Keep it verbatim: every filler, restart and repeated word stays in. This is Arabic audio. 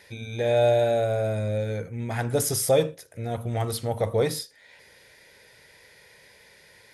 ال- هندسه السايت، ان انا اكون مهندس موقع كويس.